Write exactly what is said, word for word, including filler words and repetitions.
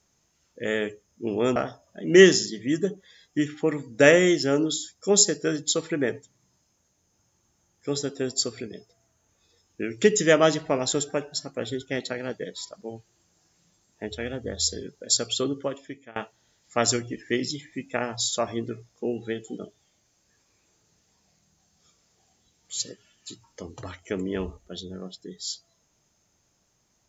é, um ano, meses de vida, e foram dez anos, com certeza, de sofrimento. Com certeza de sofrimento. Quem tiver mais informações pode passar para a gente, que a gente agradece, tá bom? A gente agradece. Essa pessoa não pode ficar, fazer o que fez e ficar sorrindo com o vento, não. Você é de tombar caminhão para um negócio desse.